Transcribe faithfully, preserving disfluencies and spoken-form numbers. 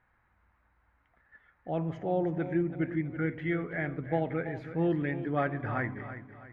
Almost all of the route between Puerto and the border is four-lane divided highway.